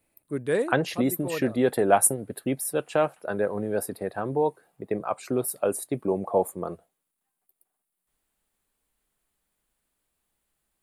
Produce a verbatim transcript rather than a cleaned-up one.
Anschließend studierte Lassen Betriebswirtschaft an der Universität Hamburg mit dem Abschluss als Diplom-Kaufmann.